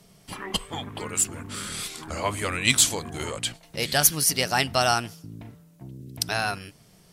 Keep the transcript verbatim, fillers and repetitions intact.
Oh, Gottes Willen. Da habe ich ja noch nichts von gehört. Ey, das musst du dir reinballern. Ähm,